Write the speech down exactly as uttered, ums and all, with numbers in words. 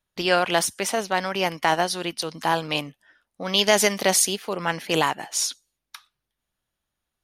A l'interior les peces van orientades horitzontalment, unides entre si formant filades.